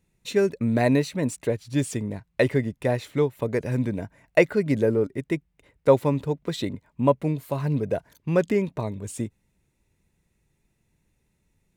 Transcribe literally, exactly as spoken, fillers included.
financial management ꯁ꯭ꯇ꯭ꯔꯦꯇꯦꯖꯤꯁꯤꯡꯅ ꯑꯩꯈꯣꯏꯒꯤ cash flow ꯐꯒꯠꯍꯟꯗꯨꯅ ꯑꯩꯈꯣꯏꯒꯤ ꯂꯂꯣꯜ-ꯏꯇꯤꯛ ꯇꯧꯐꯝ ꯊꯣꯛꯄꯁꯤꯡ ꯃꯄꯨꯡ ꯐꯥꯍꯟꯕꯗ ꯃꯇꯦꯡ ꯄꯥꯡꯕꯁꯤ